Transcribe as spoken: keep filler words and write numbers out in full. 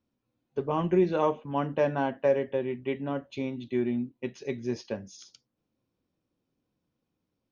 The boundaries of Montana Territory did not change during its existence.